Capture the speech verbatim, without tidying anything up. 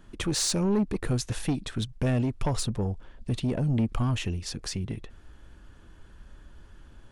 It was solely because the feat was barely possible that he only partially succeeded.